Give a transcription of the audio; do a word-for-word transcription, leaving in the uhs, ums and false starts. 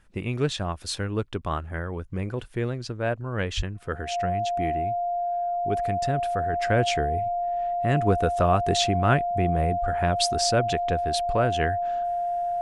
The English officer looked upon her with mingled feelings of admiration for her strange beauty, with contempt for her treachery, and with the thought that she might be made perhaps the subject of his pleasure.